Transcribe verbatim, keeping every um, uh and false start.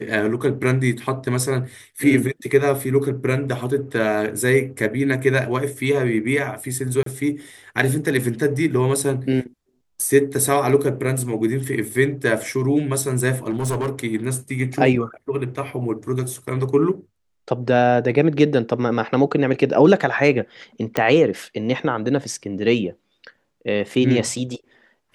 لوكال براند يتحط مثلا في امم. ايفنت كده، في لوكال براند حاطط آه، زي كابينه كده واقف فيها بيبيع، في سيلز واقف فيه. عارف انت الايفنتات دي اللي هو مثلا امم. ستة سبعة لوكال براندز موجودين في ايفنت في شوروم مثلا زي في الماظة بارك، الناس تيجي تشوف بقى ايوه. الشغل بتاعهم والبرودكتس والكلام ده كله. طب ده ده جامد جدا. طب ما ما احنا ممكن نعمل كده. اقول لك على حاجه، انت عارف ان احنا عندنا في اسكندريه، آه، فين يا امم. سيدي،